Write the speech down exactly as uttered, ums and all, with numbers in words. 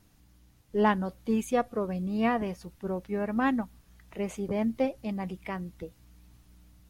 La noticia provenía de su propio hermano, residente en Alicante.